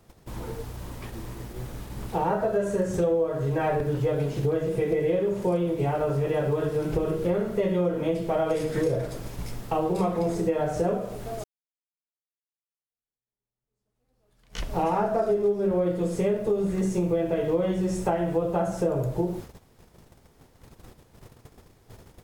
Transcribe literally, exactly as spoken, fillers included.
A ata da sessão ordinária do dia vinte e dois de fevereiro foi enviada aos vereadores anteriormente para a leitura. Alguma consideração? A ata de número oitocentos e cinquenta e dois está em votação.